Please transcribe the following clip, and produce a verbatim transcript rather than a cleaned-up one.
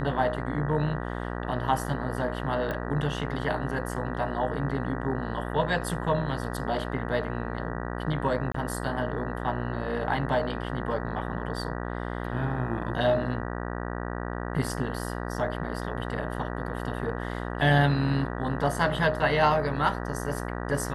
anderweitige Übungen und hast dann, sag ich mal, unterschiedliche Ansätze, um dann auch in den Übungen noch vorwärts zu kommen. Also zum Beispiel bei den Kniebeugen kannst du dann halt irgendwann äh, einbeinige Kniebeugen machen oder so. Ah, okay. ähm, Pistols, sag ich mal, ist glaube ich der Fachbegriff dafür. Ähm, und das habe ich halt drei Jahre gemacht. Das, das, das